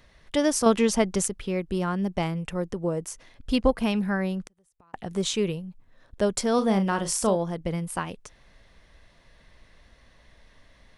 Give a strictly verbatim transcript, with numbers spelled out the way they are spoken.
After the soldiers had disappeared beyond the bend toward the woods, people came hurrying to the spot of the shooting, though till then not a soul had been in sight.